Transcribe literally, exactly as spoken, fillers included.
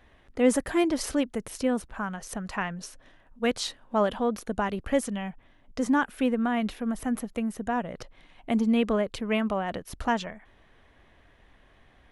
There is a kind of sleep that steals upon us sometimes, which, while it holds the body prisoner, does not free the mind from a sense of things about it, and enable it to ramble at its pleasure.